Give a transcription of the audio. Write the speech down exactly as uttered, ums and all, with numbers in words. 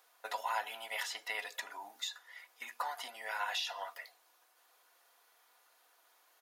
Le droit à l'université de Toulouse, il continua à chanter.